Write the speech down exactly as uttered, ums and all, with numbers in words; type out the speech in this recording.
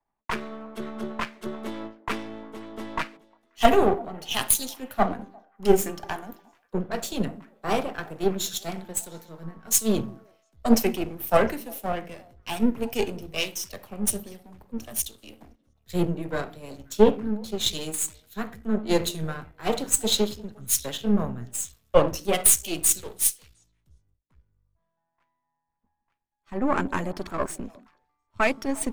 Hallo und herzlich willkommen. Wir sind Anne und Martine, beide akademische Steinrestauratorinnen aus Wien. Und wir geben Folge für Folge Einblicke in die Welt der Konservierung und Restaurierung. Reden über Realitäten und Klischees, Fakten und Irrtümer, Alltagsgeschichten und Special Moments. Und jetzt geht's los. Hallo an alle da draußen. Heute sitzen